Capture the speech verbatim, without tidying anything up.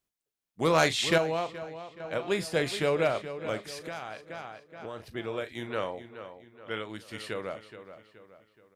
Will I show up? At least I showed up. Like Scott wants me to let you know that at least he showed up.